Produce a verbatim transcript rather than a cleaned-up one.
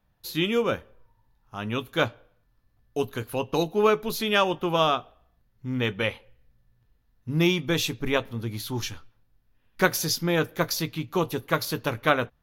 Синьо, бе. Анютка, от какво толкова е посиняло това небе? Не й беше приятно да ги слуша. Как се смеят, как се кикотят, как се търкалят.